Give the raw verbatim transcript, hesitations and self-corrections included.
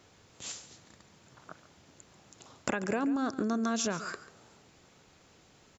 программа на ножах